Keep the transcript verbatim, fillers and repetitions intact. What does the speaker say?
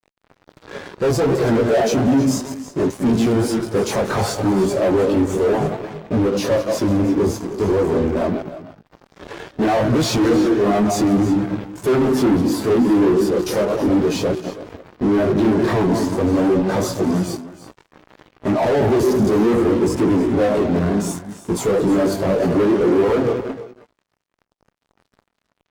Those are the kind of attributes and features that truck customers are looking for, and the truck team is delivering them. Now, this year, we're on to thirty-two straight years of truck leadership, and that again comes from knowing customers. And all of this delivery is getting recognized. It's recognized by a great award,